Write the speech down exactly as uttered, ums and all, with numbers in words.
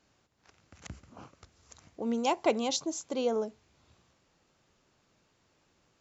у меня конечно стрелы